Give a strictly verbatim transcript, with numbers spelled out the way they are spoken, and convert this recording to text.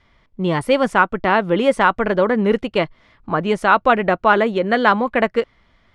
நீ அசைவம் சாப்பிட்டா வெளிய சாப்பிடுறதோட நிறுத்திக்க. மதியம் சாப்பாடு டப்பால என்னெல்லாமோ கிடக்கு.